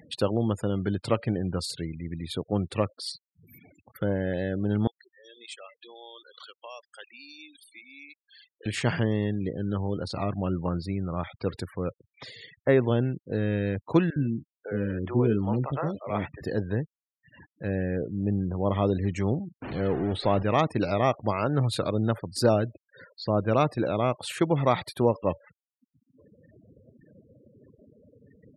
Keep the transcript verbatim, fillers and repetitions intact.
يشتغلون مثلا بالتراكن اندستري اللي يسوقون تراكس، فمن الممكن أن يشاهدون انخفاض قليل في الشحن لأنه الأسعار مال البنزين راح ترتفع. أيضا كل دول المنطقة راح تتأذى من وراء هذا الهجوم. وصادرات العراق مع أنه سعر النفط زاد، صادرات العراق شبه راح تتوقف.